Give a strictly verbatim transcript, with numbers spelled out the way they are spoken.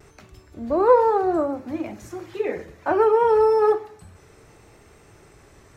Boo! Hey, I'm still here. Oh.